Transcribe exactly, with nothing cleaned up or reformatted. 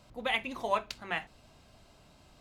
กูเป็น acting coach ทำไม